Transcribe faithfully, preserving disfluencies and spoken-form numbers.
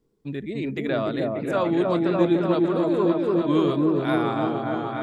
తిరిగి ఇంటికి రావాలి. సో, ఆ ఊరు మొత్తం తిరుగుతున్నప్పుడు ఊ ఆహ్